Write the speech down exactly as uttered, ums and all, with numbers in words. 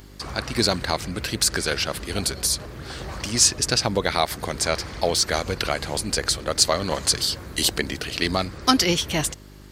hat die Gesamthafen-Betriebsgesellschaft ihren Sitz. Dies ist das Hamburger Hafenkonzert, Ausgabe dreitausendsechshundertzweiundneunzig. Ich bin Dietrich Lehmann. Und ich, Kerstin.